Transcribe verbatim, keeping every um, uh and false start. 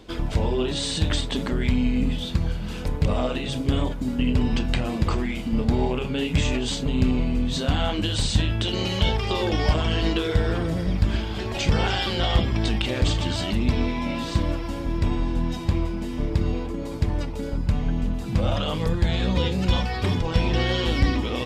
forty-six degrees, bodies melting into concrete, and the water makes you sneeze. I'm just sitting at the winder, trying not to catch disease. But I'm really not complaining,